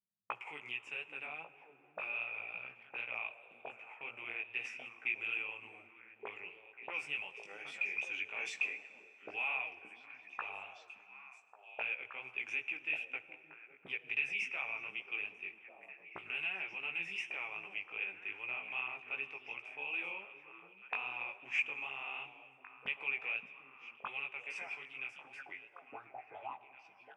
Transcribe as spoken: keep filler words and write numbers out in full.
obchodnice teda, která obchoduje desítky milionů korun. Hrozně moc. Hezky, jsem si říkal, hezky. Wow. A account executive, tak kde získává nový klienty? Ne, ne, ona nezískává nový klienty. Ona má tady to portfolio a už to má několik let. A ona také chodí na schůzky.